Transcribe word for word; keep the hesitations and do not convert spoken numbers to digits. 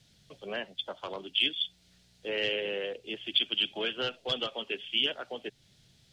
né? A gente está falando disso. É, esse tipo de coisa, quando acontecia, acontecia